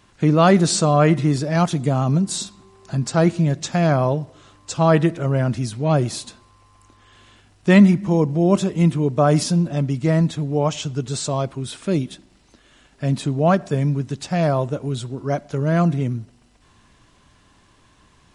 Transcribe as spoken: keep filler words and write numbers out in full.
He laid aside his outer garments and, taking a towel, tied it around his waist. Then he poured water into a basin and began to wash the disciples' feet and to wipe them with the towel that was wrapped around him.